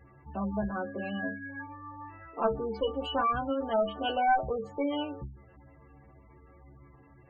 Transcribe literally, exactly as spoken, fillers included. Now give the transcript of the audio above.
हम बनाते हैं। और दूसरे जो शान और नेशनल है उससे